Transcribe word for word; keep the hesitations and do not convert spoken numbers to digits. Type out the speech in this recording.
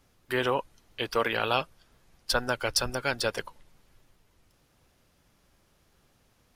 Gero, etorri ahala, txandaka-txandaka jateko.